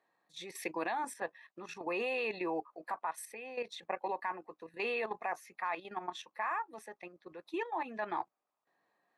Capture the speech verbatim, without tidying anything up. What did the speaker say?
de segurança no joelho, o capacete para colocar no cotovelo, para se cair não machucar? Você tem tudo aquilo ou ainda não?